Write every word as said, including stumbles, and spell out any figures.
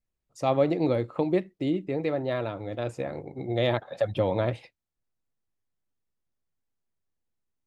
So với những người không biết tí tiếng Tây Ban Nha là người ta sẽ nghe trầm trồ ngay.